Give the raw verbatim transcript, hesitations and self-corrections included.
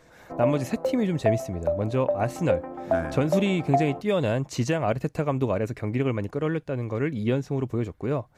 나머지 세 팀이 좀 재밌습니다. 먼저 아스널. 네. 전술이 굉장히 뛰어난 지장 아르테타 감독 아래에서 경기력을 많이 끌어올렸다는 것을 이 연승으로 보여줬고요.